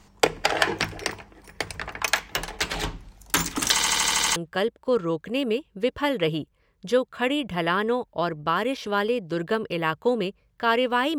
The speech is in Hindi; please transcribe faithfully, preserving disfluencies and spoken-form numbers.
संकल्प को रोकने में विफल रही, जो खड़ी ढलानों और बारिश वाले दुर्गम इलाकों में कार्रवाई